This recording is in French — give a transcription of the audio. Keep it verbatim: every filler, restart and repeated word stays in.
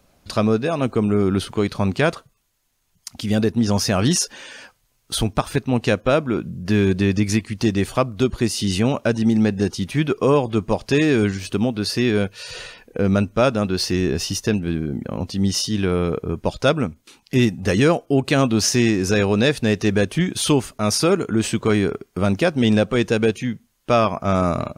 ultra modernes, comme le, le Sukhoi trente-quatre, qui vient d'être mis en service, sont parfaitement capables de, de, d'exécuter des frappes de précision à dix mille mètres d'altitude, hors de portée justement de ces euh, euh, manpad, hein, de ces systèmes de, antimissiles euh, portables. Et d'ailleurs, aucun de ces aéronefs n'a été battu, sauf un seul, le Sukhoi vingt-quatre, mais il n'a pas été abattu par un,